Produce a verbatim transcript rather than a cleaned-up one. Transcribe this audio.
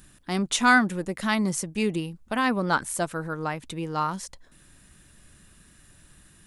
I am charmed with the kindness of Beauty, but I will not suffer her life to be lost.